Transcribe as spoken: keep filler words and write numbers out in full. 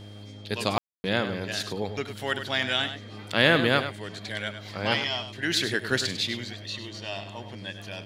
It's awesome. Yeah, man, it's cool. Looking forward to playing tonight? I am, yeah. Looking forward to tearing it up. My uh, producer here, Kristen, she was she was uh, hoping that uh,